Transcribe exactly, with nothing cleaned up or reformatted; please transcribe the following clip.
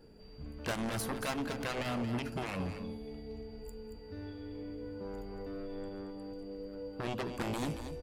dan masukkan ke dalam lifting. Untuk benih,